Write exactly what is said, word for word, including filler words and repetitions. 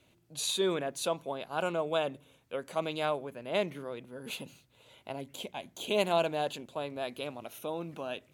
soon at some point, I don't know when, they're coming out with an Android version. And I, can't, I cannot imagine playing that game on a phone, but